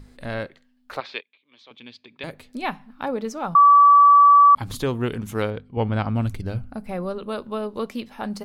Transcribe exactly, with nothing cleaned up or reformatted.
uh, classic misogynistic deck. Yeah, I would as well. I'm still rooting for a one without a monarchy, though. Okay, well, we'll we'll, we'll keep hunting.